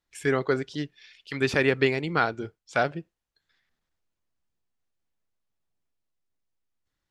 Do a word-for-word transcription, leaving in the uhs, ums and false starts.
Que seria uma coisa que, que me deixaria bem animado, sabe?